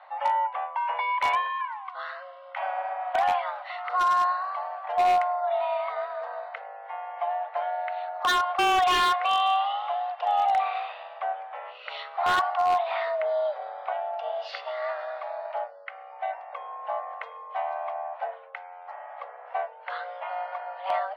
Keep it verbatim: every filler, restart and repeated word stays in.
忘不了